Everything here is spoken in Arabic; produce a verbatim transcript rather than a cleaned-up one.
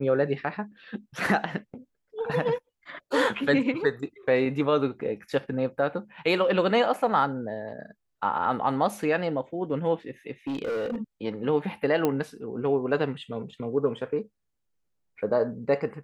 يا ولادي حاحة. فدي, اوكي. فدي, فدي برضه اكتشفت ان هي بتاعته. هي الأغ- الاغنيه اصلا عن عن عن مصر يعني، المفروض ان هو في, في, في يعني اللي هو في احتلال، والناس اللي هو ولادها مش مو- مش موجوده ومش عارف ايه. فده ده كانت